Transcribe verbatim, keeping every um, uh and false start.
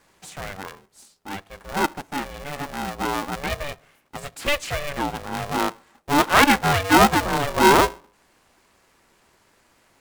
assignments. Like you grew up with them, you knew them really well, or maybe as a teacher you know them really well. Well, I don't really know them really well.